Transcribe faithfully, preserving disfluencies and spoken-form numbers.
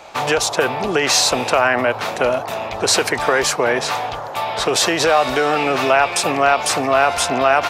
Just had leased some time at uh, Pacific Raceways. So she's out doing the laps and laps and laps and laps.